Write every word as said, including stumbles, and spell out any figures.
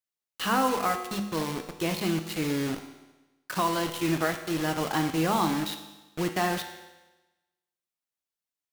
how are people getting to college, university level and beyond without